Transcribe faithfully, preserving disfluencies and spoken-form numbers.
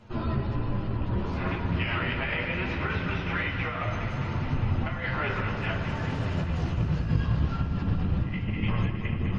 Gary Hagen and his Christmas tree truck. Merry Christmas, Deputy.